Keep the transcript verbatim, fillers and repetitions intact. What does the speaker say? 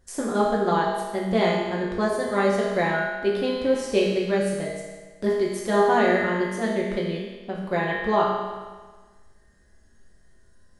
some open lots, and then, on a pleasant rise of ground, they came to a stately residence, lifted still higher on its underpinning of granite block.